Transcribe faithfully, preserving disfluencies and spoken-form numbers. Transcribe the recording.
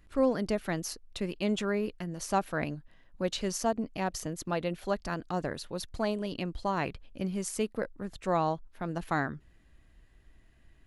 cruel indifference to the injury and the suffering which his sudden absence might inflict on others was plainly implied in his secret withdrawal from the farm.